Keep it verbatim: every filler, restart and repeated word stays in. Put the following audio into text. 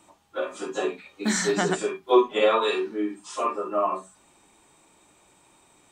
Van Dijk. He says if it won't be early, it moved further north.